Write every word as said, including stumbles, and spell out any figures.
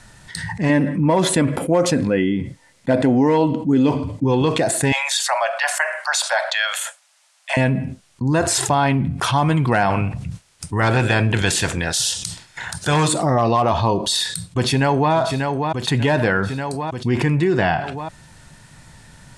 And most importantly, that the world we look will look at things from a different perspective, and let's find common ground rather than divisiveness. Those are a lot of hopes, but you know what? But you know what? But together, you know what? We can do that.